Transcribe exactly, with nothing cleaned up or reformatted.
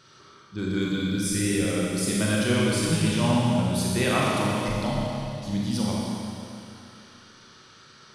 de, de, de, de, ces, euh, de ces managers, de ces dirigeants, de ces D R H, j'entends, j'entends, qui me disent on va